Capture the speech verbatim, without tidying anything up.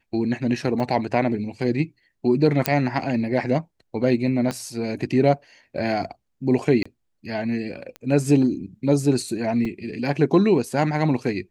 وان احنا نشهر المطعم بتاعنا بالملوخيه دي. وقدرنا فعلا نحقق النجاح ده، وبقى يجي لنا ناس آه، كتيره آه، ملوخيه. يعني نزل نزل الس- يعني الاكل كله، بس اهم حاجه ملوخيه.